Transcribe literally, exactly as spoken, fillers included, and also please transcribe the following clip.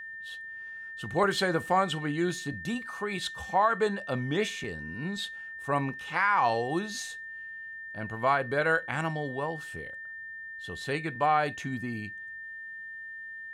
Supporters say the funds will be used to decrease carbon emissions from cows and provide better animal welfare. So say goodbye to the